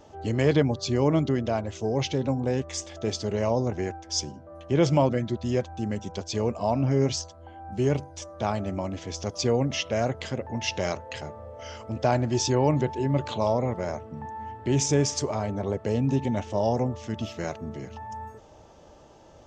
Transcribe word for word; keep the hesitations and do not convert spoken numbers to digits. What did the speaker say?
Je mehr Emotionen du in deine Vorstellung legst, desto realer wird sie. Jedes Mal, wenn du dir die Meditation anhörst, wird deine Manifestation stärker und stärker. Und deine Vision wird immer klarer werden, bis es zu einer lebendigen Erfahrung für dich werden wird.